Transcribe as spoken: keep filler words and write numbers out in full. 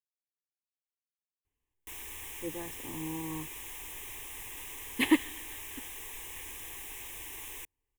Bebas. Oh.